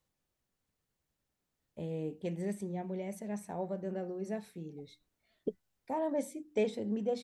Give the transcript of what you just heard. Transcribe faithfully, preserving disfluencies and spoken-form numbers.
É, que ele diz assim: a mulher será salva dando à luz a filhos. Caramba, esse texto ele me deixa